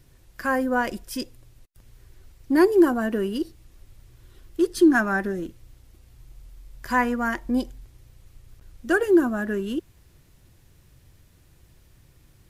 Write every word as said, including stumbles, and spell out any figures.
会話いち。何が悪い？位置が悪い。会話に。どれが悪い？